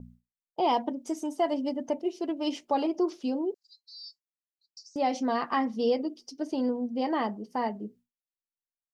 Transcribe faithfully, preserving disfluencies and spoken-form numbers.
É, pra ser sincera, às vezes eu até prefiro ver spoiler do filme se asmar a ver do que, tipo assim, não ver nada, sabe?